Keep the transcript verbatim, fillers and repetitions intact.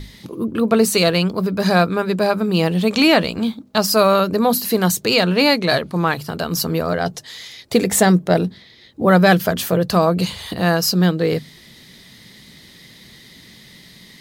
globalisering och vi behöver, men vi behöver mer reglering. Alltså det måste finnas spelregler på marknaden som gör att till exempel våra välfärdsföretag eh, som ändå är